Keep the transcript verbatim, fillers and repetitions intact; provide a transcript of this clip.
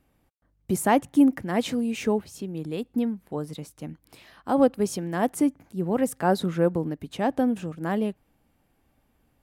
Писать Кинг начал еще в семилетнем возрасте, а вот в восемнадцать его рассказ уже был напечатан в журнале